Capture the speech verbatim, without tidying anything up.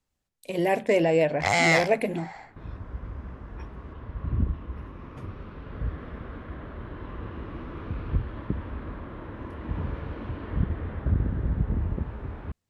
El arte de la guerra. La verdad que no.